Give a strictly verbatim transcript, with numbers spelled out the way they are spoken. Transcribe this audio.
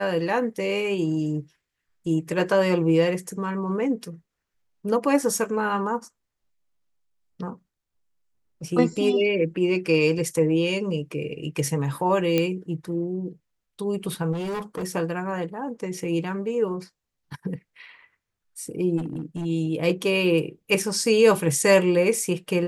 adelante y, y trata de olvidar este mal momento. No puedes hacer nada más, ¿no? Sí, Pues sí, pide, pide que él esté bien y que, y que se mejore y tú, tú y tus amigos pues saldrán adelante, seguirán vivos. Sí, y hay que, eso sí, ofrecerles, si es que